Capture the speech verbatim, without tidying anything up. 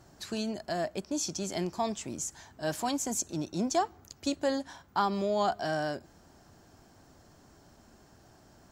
between uh, ethnicities and countries. Uh, for instance, in India, people are more uh,